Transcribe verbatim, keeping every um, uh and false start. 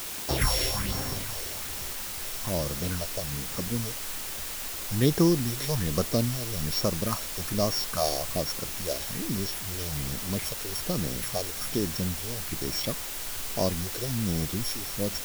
और बैनुल अक़वामी खबरों में नेटो लीडरों ने बरतानिया में सरबराह इजलास का आगाज कर दिया है, जिसमें मशरक़ वस्ता में साबिक़ स्टेट जंगियों की पेशरफ और यूक्रेन में रूसी फौज